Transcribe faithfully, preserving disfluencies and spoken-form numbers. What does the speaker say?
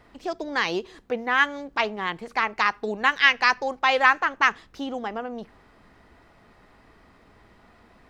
เที่ยวตรงไหนไปนั่งไปงานเทศกาลการ์ตูนนั่งอ่านการ์ตูนไปร้านต่างๆพี่รู้ไหมมันมันมี